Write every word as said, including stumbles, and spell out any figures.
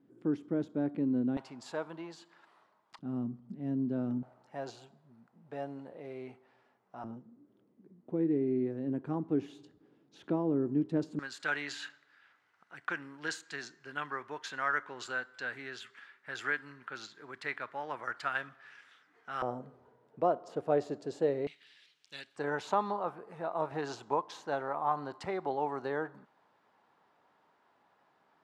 first pressed back in the nineteen seventies, um, and uh, has been a uh, quite a, an accomplished scholar of New Testament studies. I couldn't list his, the number of books and articles that uh, he is, has written because it would take up all of our time. Um, but suffice it to say that there are some of, of his books that are on the table over there.